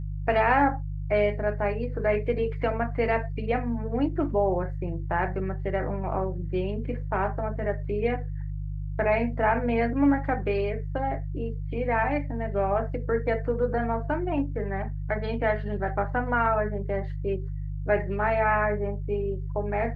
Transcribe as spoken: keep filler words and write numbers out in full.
Para é, tratar isso, daí teria que ter uma terapia muito boa, assim, sabe? Uma tera- um, alguém que faça uma terapia para entrar mesmo na cabeça e tirar esse negócio, porque é tudo da nossa mente, né? A gente acha que a gente vai passar mal, a gente acha que vai desmaiar, a gente começa